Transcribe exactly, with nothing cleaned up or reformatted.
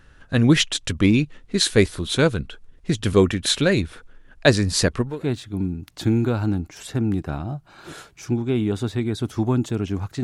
and wished to be his faithful servant, his devoted slave, as inseparable. 지금 증가하는 추세입니다. 중국에 이어서 세계에서 두 번째로 지금 확진